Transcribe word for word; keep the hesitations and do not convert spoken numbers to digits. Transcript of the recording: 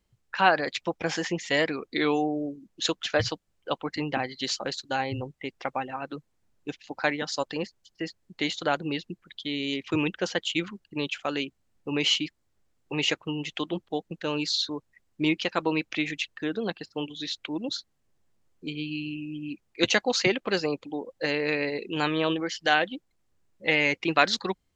Cara, tipo, pra ser sincero, eu, se eu tivesse a oportunidade de só estudar e não ter trabalhado, eu focaria só em ter, ter estudado mesmo, porque foi muito cansativo, que nem eu te falei, eu mexi, eu mexia com de tudo um pouco, então isso meio que acabou me prejudicando na questão dos estudos. E eu te aconselho, por exemplo, eh, na minha universidade, eh, tem vários grupos